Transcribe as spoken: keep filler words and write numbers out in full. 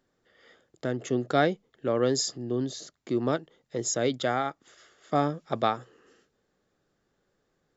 Tan Choo Kai Laurence Nunns Guillemard and Syed Jaafar Albar